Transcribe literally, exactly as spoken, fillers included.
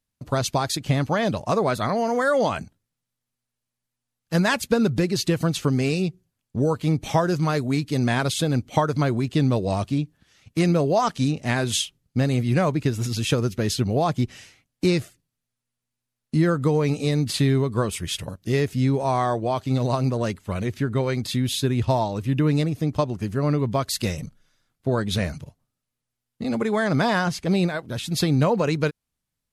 press box at Camp Randall. Otherwise, I don't want to wear one. And that's been the biggest difference for me, working part of my week in Madison and part of my week in Milwaukee. In Milwaukee, as many of you know, because this is a show that's based in Milwaukee, if you're going into a grocery store, if you are walking along the lakefront, if you're going to City Hall, if you're doing anything public, if you're going to a Bucks game, for example, ain't nobody wearing a mask. I mean, I, I shouldn't say nobody, but